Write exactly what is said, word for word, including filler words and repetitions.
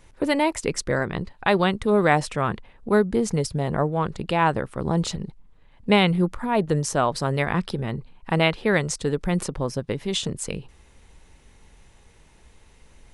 For the next experiment, I went to a restaurant where businessmen are wont to gather for luncheon, men who pride themselves on their acumen and adherence to the principles of efficiency.